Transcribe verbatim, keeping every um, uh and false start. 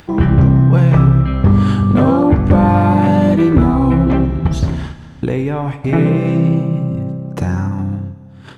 Nobody knows. Lay your head down.